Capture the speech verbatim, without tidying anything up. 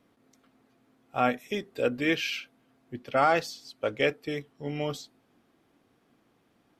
I eat a dish with rice, spaghetti, hummus.